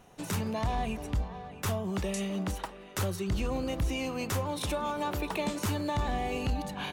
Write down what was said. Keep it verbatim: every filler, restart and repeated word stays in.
Unite, hold hands, cause in unity we grow strong. Africans unite.